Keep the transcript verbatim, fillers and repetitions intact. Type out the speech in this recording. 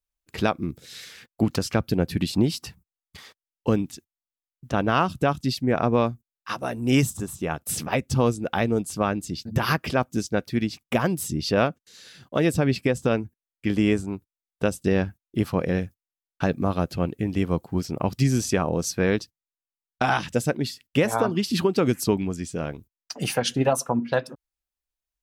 klappen. Gut, das klappte natürlich nicht. Und danach dachte ich mir aber, aber nächstes Jahr, zwanzig einundzwanzig, da klappt es natürlich ganz sicher. Und jetzt habe ich gestern gelesen, dass der E V L-Halbmarathon in Leverkusen auch dieses Jahr ausfällt. Ach, das hat mich gestern ja. richtig runtergezogen, muss ich sagen. Ich verstehe das komplett.